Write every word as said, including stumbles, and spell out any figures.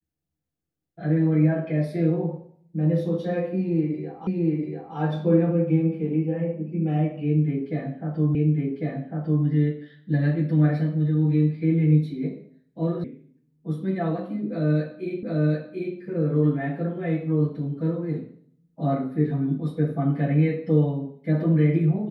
अरे और यार कैसे हो। मैंने सोचा है कि, कि आज कोई ना कोई गेम खेली जाए, क्योंकि मैं एक गेम देख के आया था तो मुझे लगा कि तुम्हारे साथ मुझे वो गेम खेल लेनी चाहिए। और उस- उसमें क्या होगा कि अ, एक अ, एक रोल मैं करूंगा, एक रोल तुम करोगे, और फिर हम उस पर फन करेंगे। तो क्या तुम रेडी हो?